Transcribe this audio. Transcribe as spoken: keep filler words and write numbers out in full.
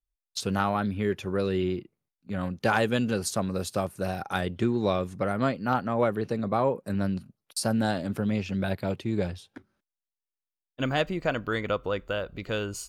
So now I'm here to really, you know, dive into some of the stuff that I do love, but I might not know everything about, and then send that information back out to you guys. And I'm happy you kind of bring it up like that, because